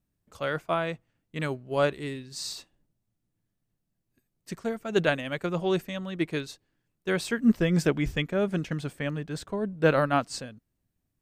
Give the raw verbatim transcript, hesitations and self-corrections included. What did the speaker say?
clarify, you know, what is, to clarify the dynamic of the Holy Family, because there are certain things that we think of in terms of family discord that are not sin.